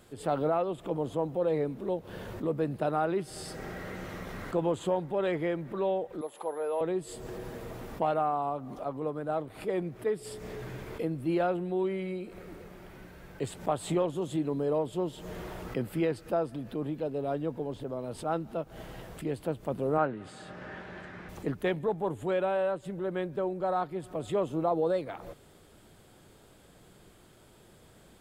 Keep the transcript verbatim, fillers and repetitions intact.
Sagrados como son, por ejemplo, los ventanales, como son, por ejemplo, los corredores para aglomerar gentes en días muy espaciosos y numerosos en fiestas litúrgicas del año como Semana Santa, fiestas patronales. El templo por fuera era simplemente un garaje espacioso, una bodega.